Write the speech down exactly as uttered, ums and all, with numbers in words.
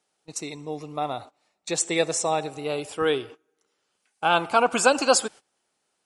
in Malden Manor, just the other side of the A three, and kind of presented us with